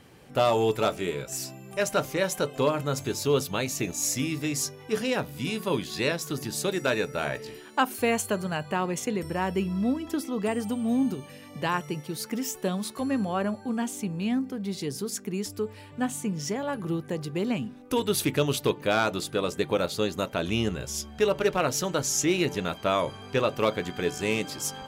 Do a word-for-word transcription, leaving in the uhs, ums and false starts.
Natal outra vez. Esta festa torna as pessoas mais sensíveis e reaviva os gestos de solidariedade. A festa do Natal é celebrada em muitos lugares do mundo, data em que os cristãos comemoram o nascimento de Jesus Cristo na singela gruta de Belém. Todos ficamos tocados pelas decorações natalinas, pela preparação da ceia de Natal, pela troca de presentes,